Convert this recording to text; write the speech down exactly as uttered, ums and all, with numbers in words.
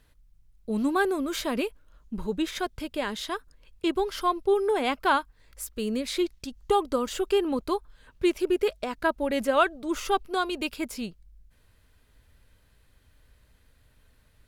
অনুমান অনুসারে ভবিষ্যৎ থেকে আসা এবং সম্পূর্ণ একা স্পেনের সেই টিকটক দর্শকের মতো পৃথিবীতে একা পড়ে যাওয়ার দুঃস্বপ্ন আমি দেখেছি।